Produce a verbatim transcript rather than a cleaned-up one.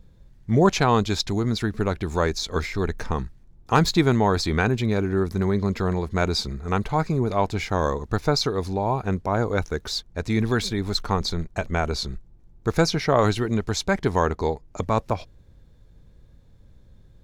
More challenges to women's reproductive rights are sure to come. I'm Stephen Morrissey, managing editor of the New England Journal of Medicine, and I'm talking with Alta Charo, a professor of law and bioethics at the University of Wisconsin at Madison. Professor Charo has written a perspective article about the